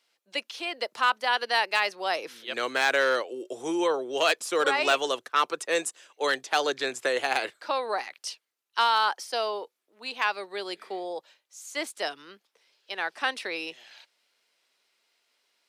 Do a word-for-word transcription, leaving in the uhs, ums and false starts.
the kid that popped out of that guy's wife. Yep. No matter who or what sort right? of level of competence or intelligence they had. Correct. Uh, so we have a really cool system in our country